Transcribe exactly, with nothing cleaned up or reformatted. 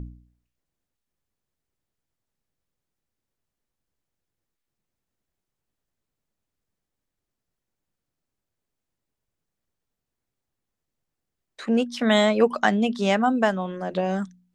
Tunik mi? Yok anne, giyemem ben onları.